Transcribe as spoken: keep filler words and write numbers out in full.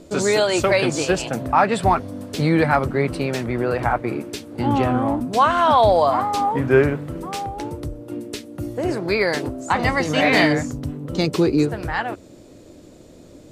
It's really so crazy. Consistent. I just want you to have a great team and be really happy in oh. general. Wow. You do. This is weird. I've never seen this. Can't quit you. What's the matter?